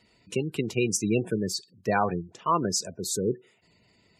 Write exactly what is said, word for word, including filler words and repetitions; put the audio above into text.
contains the infamous Doubting Thomas episode,